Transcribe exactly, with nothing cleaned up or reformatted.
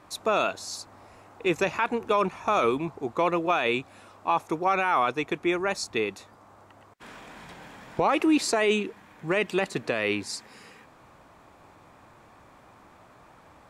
Spurs. If they hadn't gone home or gone away, after one hour they could be arrested. Why do we say red letter days?